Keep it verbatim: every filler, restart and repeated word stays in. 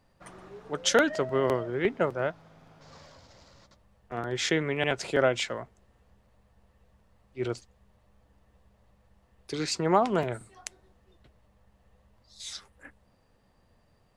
Вот что это было? Видел, да? А, еще и меня не отхерачило. Ирод. Ты же снимал, наверное?